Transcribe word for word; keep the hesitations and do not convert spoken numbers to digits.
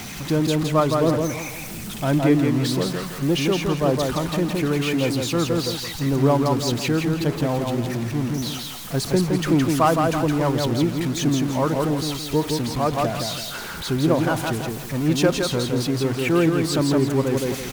Dense provides learning. I'm Gabriel Miesler, and this show provides content curation as a service in the realms of security, technology, and humans. I spend between five and twenty hours a week consuming articles, books, and podcasts, so you don't have to. And each episode is either a curated summary of what I've